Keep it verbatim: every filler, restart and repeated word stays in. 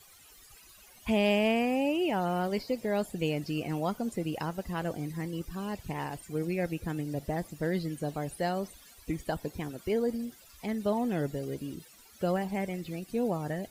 Hey y'all, it's your girl Savangie, and welcome to the Avocado and Honey podcast, where we are becoming the best versions of ourselves through self-accountability and vulnerability. Go ahead and drink your water